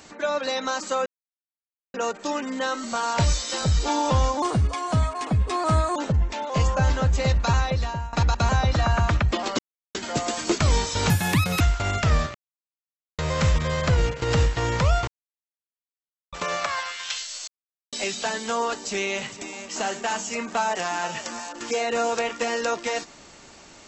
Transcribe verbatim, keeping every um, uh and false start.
Problemas solo tú nada más. Uh, uh, uh, uh. Esta noche baila, baila. Esta noche salta sin parar. Quiero verte en lo que